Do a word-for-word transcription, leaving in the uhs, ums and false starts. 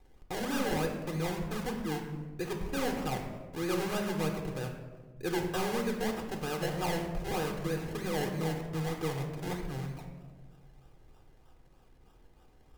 Unlike the non-simple group, is a full count, where you have a vegetable. It is only the vegetable that has plants with three or no, no, no, no, no, no.